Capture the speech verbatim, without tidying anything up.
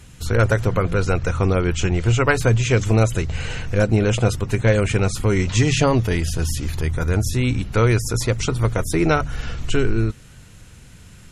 Ja tak to pan prezydent te honory czyni. Proszę państwa, dzisiaj o dwunastej radni Leszna spotykają się na swojej dziesiątej sesji w tej kadencji i to jest sesja przedwakacyjna, czy